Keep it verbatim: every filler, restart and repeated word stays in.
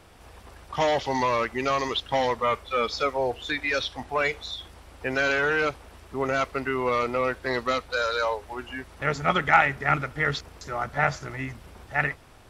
call from a unanimous call about uh, several C D S complaints in that area. You wouldn't happen to uh, know anything about that, Al, would you? There's another guy down at the pier still. I passed him. He had it